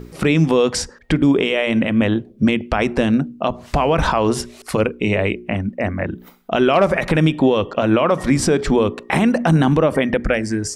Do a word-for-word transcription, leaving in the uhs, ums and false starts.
frameworks to do A I and M L made Python a powerhouse for A I and M L. A lot of academic work, a lot of research work, and a number of enterprises